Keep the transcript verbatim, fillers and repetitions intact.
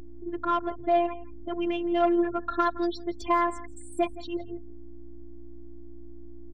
in the goblet there, that we may know you have accomplished the task set you.